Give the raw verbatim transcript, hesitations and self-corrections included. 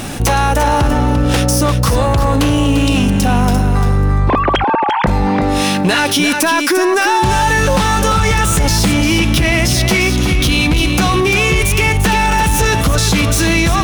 ただそこにいた。泣きたくなるほど優しい景色、君と見つけたら少し強